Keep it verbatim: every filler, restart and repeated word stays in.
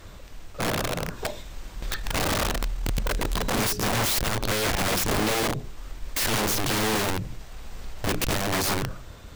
this Danish sampler has low transgenium mechanism.